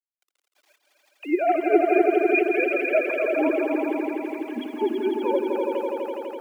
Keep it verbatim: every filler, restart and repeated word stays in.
Die